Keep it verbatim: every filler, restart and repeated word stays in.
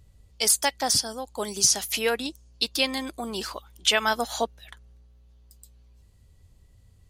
Está casado con Lisa Fiori y tienen un hijo, llamado Hopper.